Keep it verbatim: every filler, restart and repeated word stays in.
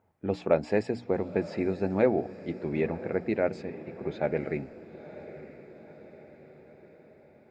Los franceses fueron vencidos de nuevo y tuvieron que retirarse y cruzar el Rin.